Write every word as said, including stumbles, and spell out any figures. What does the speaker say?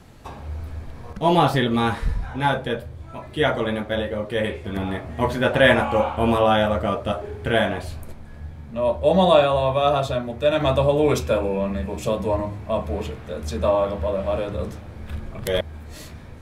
Oma silmää näytti, että kiekollinen peli on kehittynyt, niin onko sitä treenattu omalla ajalla kautta treeneissä? No omalla ajalla on vähän sen, mutta enemmän tuohon luisteluun on, niin se on tuonut apua sitten, että sitä on aika paljon harjoiteltu. Okay.